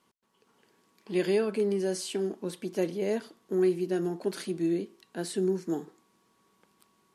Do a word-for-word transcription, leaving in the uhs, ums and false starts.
Les réorganisations hospitalières ont évidemment contribué à ce mouvement.